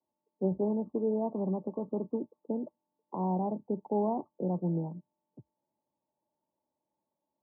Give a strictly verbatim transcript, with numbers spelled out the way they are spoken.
Presoen eskubideak bermatzeko sortu zen Arartekoa erakundea.